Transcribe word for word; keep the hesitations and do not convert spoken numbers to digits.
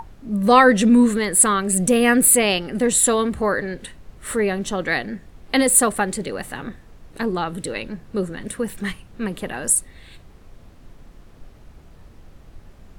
large movement songs, dancing. They're so important for young children. And it's so fun to do with them. I love doing movement with my, my kiddos.